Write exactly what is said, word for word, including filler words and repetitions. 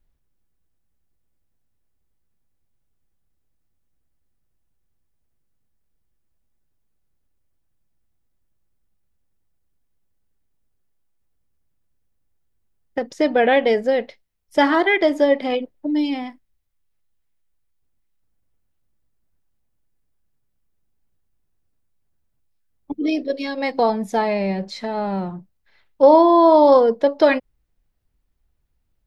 सबसे बड़ा desert Sahara desert है, इंडिया में है। पूरी दुनिया में कौन सा है? अच्छा। ओ, तब तो